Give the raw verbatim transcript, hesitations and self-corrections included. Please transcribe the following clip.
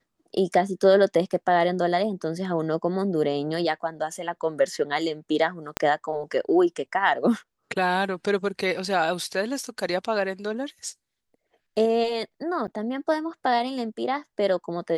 y casi todo lo tienes que pagar en dólares, entonces a uno como hondureño, ya cuando hace la conversión al lempiras, uno queda como que, uy, qué caro. Claro, pero porque, o sea, ¿a ustedes les tocaría pagar en dólares? Eh, no, también podemos pagar en lempiras, pero como te